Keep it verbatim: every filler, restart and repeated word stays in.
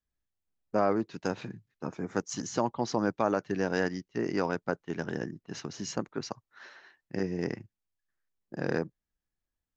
Bah oui, tout à fait. Tout à fait. En fait, si, si on ne consommait pas la télé-réalité, il n'y aurait pas de télé-réalité. C'est aussi simple que ça. Et, euh,